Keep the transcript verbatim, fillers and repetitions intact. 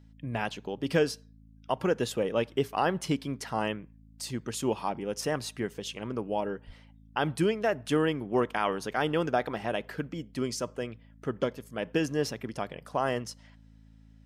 magical, because I'll put it this way. Like, if I'm taking time to pursue a hobby, let's say I'm spearfishing and I'm in the water, I'm doing that during work hours. Like, I know in the back of my head, I could be doing something productive for my business. I could be talking to clients.